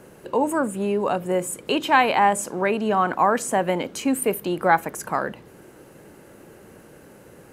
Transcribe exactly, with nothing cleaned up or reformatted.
Overview of this H I S Radeon R seven two fifty graphics card.